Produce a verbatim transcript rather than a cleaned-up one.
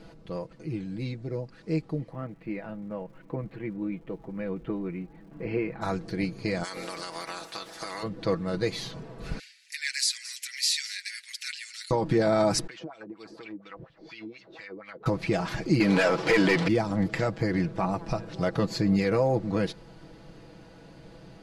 il libro e con quanti hanno contribuito come autori e altri che hanno lavorato intorno ad esso. E lei adesso ha un'altra missione, deve portargli una copia speciale di questo libro. Sì, c'è una copia in pelle bianca per il Papa, la consegnerò.